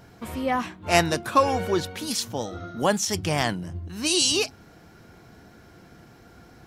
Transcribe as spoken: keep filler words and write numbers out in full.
Sophia. And the cove was peaceful once again. The